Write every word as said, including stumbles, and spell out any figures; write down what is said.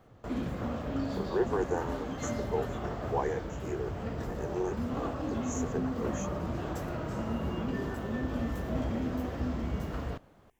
The river then meets the Gulf of Guayaquil, an inlet of the Pacific Ocean.